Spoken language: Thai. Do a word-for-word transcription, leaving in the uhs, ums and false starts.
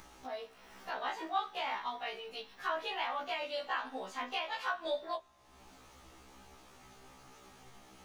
เฮ้ยแต่ว่าฉันว่าแกเอาไปจริงๆคราวที่แล้วว่าแกยืมต่างหูฉันแกก็ทำมุกลบ